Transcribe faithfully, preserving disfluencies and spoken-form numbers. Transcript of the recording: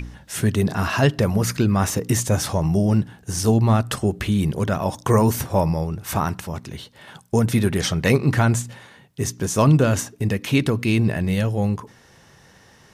Für den Erhalt der Muskelmasse ist das Hormon Somatropin oder auch Growth Hormone verantwortlich. Und wie du dir schon denken kannst, ist besonders in der ketogenen Ernährung